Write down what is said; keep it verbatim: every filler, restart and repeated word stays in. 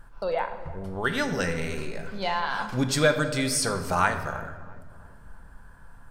So yeah. Really? Yeah. Would you ever do Survivor?